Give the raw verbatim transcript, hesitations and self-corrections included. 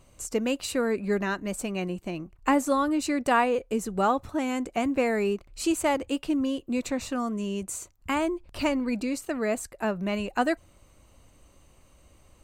to make sure you're not missing anything. As long as your diet is well planned and varied, she said it can meet nutritional needs and can reduce the risk of many other